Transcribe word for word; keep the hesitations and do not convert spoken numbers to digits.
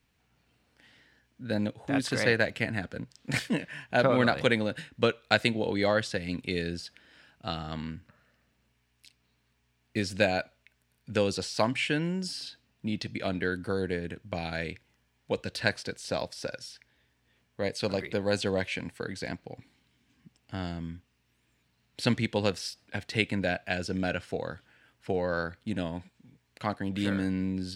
then who's That's to great. say that can't happen? Totally. We're not putting a but I think what we are saying is, um, is that those assumptions need to be undergirded by what the text itself says, right? So, like Agreed. the resurrection, for example. Um, some people have have taken that as a metaphor for, you know, conquering demons,